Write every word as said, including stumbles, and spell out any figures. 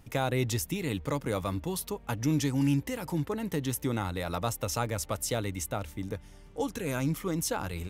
e gestire il proprio avamposto aggiunge un'intera componente gestionale alla vasta saga spaziale di Starfield, oltre a influenzare